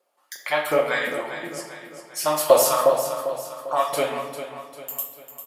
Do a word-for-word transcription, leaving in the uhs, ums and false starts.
quatre-vingt-douze, cent soixante, Antony.